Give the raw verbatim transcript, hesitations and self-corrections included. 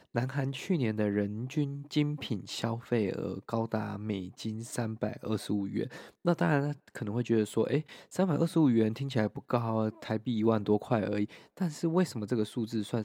南韩去年的人均精品消费额高达美金三百二十五元。那当然可能会觉得说，诶三百二十五元听起来不高，台币一万多块而已。但是为什么这个数字算